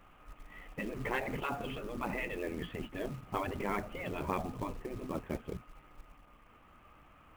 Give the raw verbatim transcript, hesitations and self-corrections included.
Es ist keine klassische Superheldinnen-Geschichte, aber die Charaktere haben trotzdem Superkräfte.